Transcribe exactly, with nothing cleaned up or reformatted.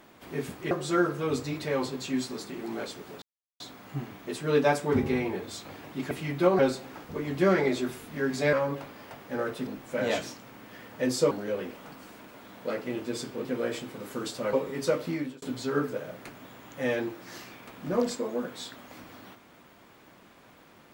If you observe those details, it's useless to even mess with this. Hmm. It's really, that's where the gain is. Because if you don't, because what you're doing is you're, you're examining in articulate fashion. Yes. And so really, like in a discipline articulation for the first time, so it's up to you to just observe that and notice what works.